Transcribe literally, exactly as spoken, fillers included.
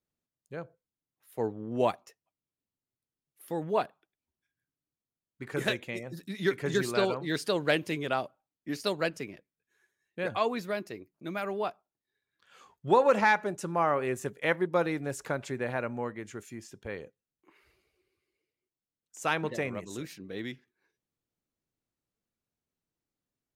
Yeah. For what? For what? Because yeah, they can. You're, because you're you still let them? You're still renting it out. You're still renting it. Yeah. You're always renting, no matter what. What would happen tomorrow is if everybody in this country that had a mortgage refused to pay it. Simultaneously. Yeah, revolution, baby.